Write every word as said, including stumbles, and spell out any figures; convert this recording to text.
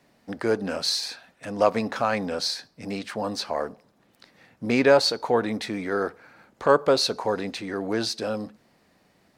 and goodness and loving kindness in each one's heart. Meet us according to your purpose, according to your wisdom,